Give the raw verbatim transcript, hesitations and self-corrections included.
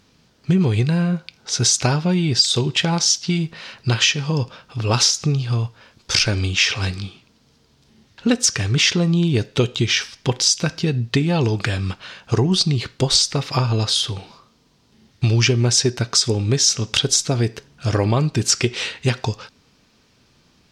Mimo jiné se stávají součástí našeho vlastního přemýšlení. Lidské myšlení je totiž v podstatě dialogem různých postav a hlasů. Můžeme si tak svou mysl představit romanticky jako